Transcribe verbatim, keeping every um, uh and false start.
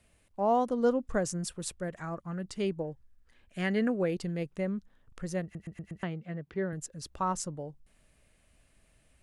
All the little presents were spread out on a table, and in a way to make them present an appearance as possible.